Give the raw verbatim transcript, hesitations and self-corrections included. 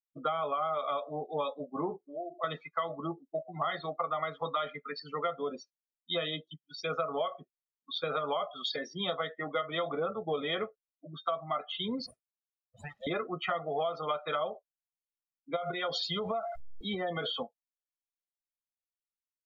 mudar lá a, o, o grupo, ou qualificar o grupo um pouco mais, ou para dar mais rodagem para esses jogadores. E aí a equipe do César Lopes, o César Lopes, o Cezinha, vai ter o Gabriel Grando, o goleiro, o Gustavo Martins, o zagueiro, o Thiago Rosa, o lateral, Gabriel Silva e Emerson.